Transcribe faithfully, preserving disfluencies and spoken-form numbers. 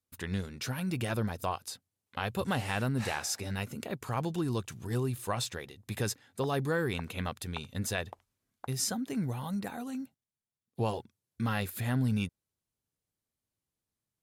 afternoon, trying to gather my thoughts. I put my hat on the desk, and I think I probably looked really frustrated because the librarian came up to me and said, "Is something wrong, darling?" Well, my family needs